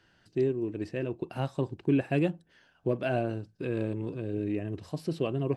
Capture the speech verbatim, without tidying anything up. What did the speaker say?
الماجستير والرساله وهاخد كل حاجه، وابقى آه، م- آه، يعني متخصص، وبعدين اروح